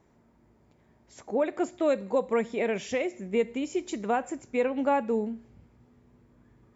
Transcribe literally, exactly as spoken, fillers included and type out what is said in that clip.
сколько стоит gopro hero шесть в две тысячи двадцать первом году